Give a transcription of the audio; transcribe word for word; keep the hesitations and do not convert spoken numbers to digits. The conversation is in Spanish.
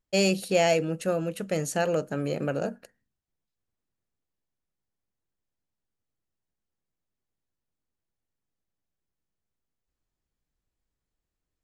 estrategia y mucho, mucho pensarlo también, ¿verdad?